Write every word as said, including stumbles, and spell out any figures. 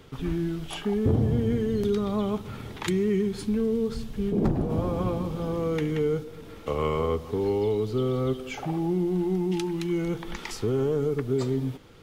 Дівчина пісню співає, а козак чує сердень.